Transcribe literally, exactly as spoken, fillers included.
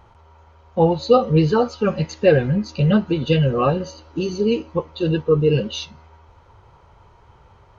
Also, results from experiments cannot be generalized easily to the population.